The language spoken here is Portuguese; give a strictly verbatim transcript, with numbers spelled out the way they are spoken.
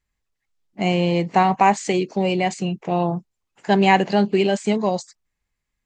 É, dar um passeio com ele assim, pra caminhada tranquila, assim, eu gosto.